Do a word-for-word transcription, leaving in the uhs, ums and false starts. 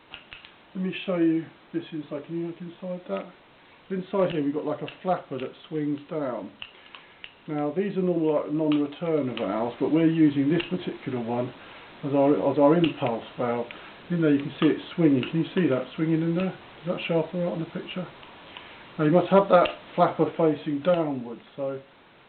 let me show you this inside. Can you look inside that? Inside here we've got like a flapper that swings down. Now these are normal like, non-returner valves, but we're using this particular one as our, as our impulse valve. In there you can see it swinging. Can you see that swinging in there? Does that show up right on the picture? Now you must have that flapper facing downwards, so